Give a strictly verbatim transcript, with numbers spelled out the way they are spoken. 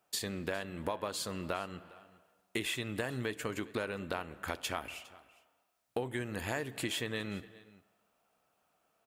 annesinden, babasından, eşinden ve çocuklarından kaçar. O gün her kişinin